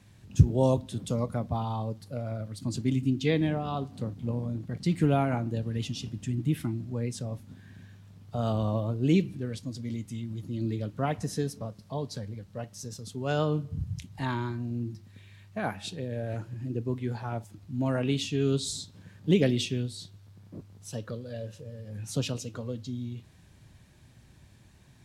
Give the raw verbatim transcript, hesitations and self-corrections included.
to work to talk about uh, responsibility in general, tort law in particular, and the relationship between different ways of uh, live the responsibility within legal practices, but outside legal practices as well. And yeah, uh, in the book you have moral issues, legal issues, psycho uh, uh, social psychology,